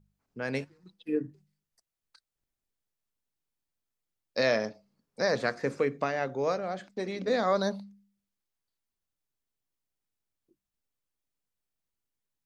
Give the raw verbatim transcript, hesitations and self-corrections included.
Não é nem permitido. É, é, já que você foi pai agora, eu acho que seria ideal, né?